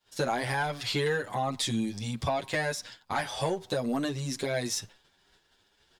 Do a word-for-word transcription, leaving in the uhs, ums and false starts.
that I have here onto the podcast. I hope that one of these guys